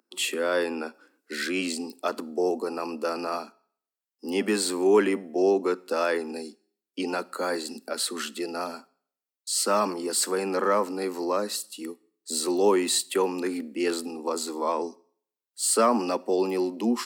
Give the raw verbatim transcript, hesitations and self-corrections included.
Чайно жизнь от Бога нам дана, не без воли Бога тайной и на казнь осуждена. Сам я своенравной властью зло из темных бездн возвал, сам наполнил душу